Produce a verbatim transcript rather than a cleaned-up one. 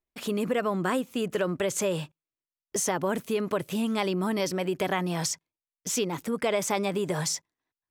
Ginebra Bombay Citron Pressé. Sabor cien por ciento a limones mediterráneos. Sin azúcares añadidos.